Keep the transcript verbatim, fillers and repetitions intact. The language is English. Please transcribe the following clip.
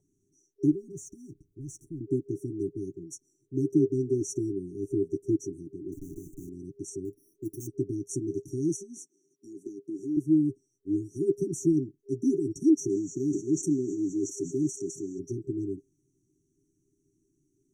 He made a stop. West Ham beat the Fenway Dragons. Michael Bengo Stanley, author of The Coaching Habit, with me back on that episode. We talked about some of the causes of that behavior, and how it comes from a good intention, but ultimately works against us when we're jumping in and